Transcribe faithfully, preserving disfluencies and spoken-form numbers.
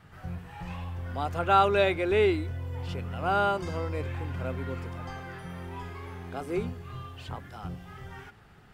মাথাটা আউলায় গেলেই সে নানান ধরনের খুন খারাপি করতে থাকে, কাজেই সাবধান।